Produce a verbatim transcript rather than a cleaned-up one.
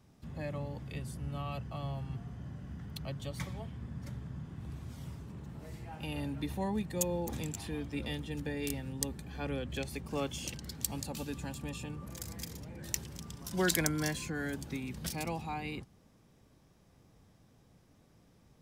pedal is not um, adjustable. And before we go into the engine bay and look how to adjust the clutch on top of the transmission, we're gonna measure the pedal height